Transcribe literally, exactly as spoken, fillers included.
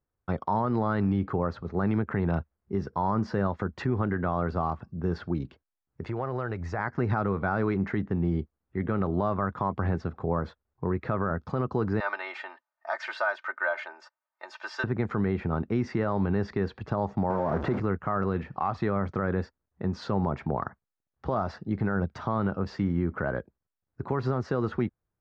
My online knee course with Lenny Macrina is on sale for two hundred dollars off this week. If you want to learn exactly how to evaluate and treat the knee, you're going to love our comprehensive course where we cover our clinical examination, exercise progressions, and specific information on A C L, meniscus, patellofemoral, articular cartilage, osteoarthritis, and so much more. Plus, you can earn a ton of C E U credit. The course is on sale this week.